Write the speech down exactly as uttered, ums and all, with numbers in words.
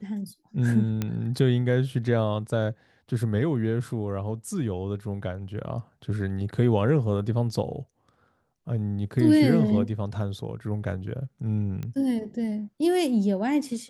探索。嗯，就应该是这样，在就是没有约束，然后自由的这种感觉啊，就是你可以往任何的地方走啊，你可以去任何对地方探索这种感觉。嗯对对，因为野外其实